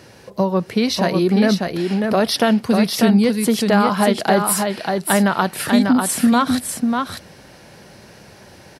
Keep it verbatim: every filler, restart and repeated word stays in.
europäischer, europäischer Ebene. Ebene. Deutschland positioniert, Deutschland positioniert sich da halt, sich als, da halt als eine Art Friedensmacht. Eine Art Friedensmacht.